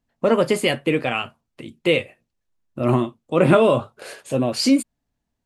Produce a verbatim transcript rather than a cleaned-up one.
この子チェスやってるからって言って、その、俺を、その、審査